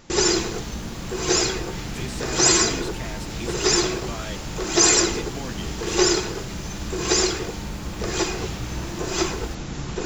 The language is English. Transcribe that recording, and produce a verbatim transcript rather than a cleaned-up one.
This newscast is presented by Mortgage.